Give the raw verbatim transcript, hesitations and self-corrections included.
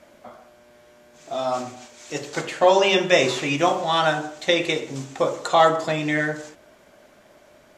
Um, it's petroleum based, so you don't want to take it and put carb cleaner